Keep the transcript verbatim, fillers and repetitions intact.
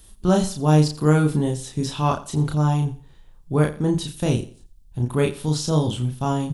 Bless wise groveners whose hearts incline workmen to faith and grateful souls refine.